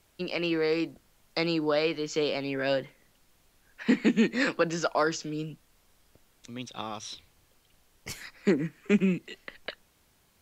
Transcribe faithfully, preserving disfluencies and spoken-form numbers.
Any raid, any way, they say any road. What does arse mean? It means ass.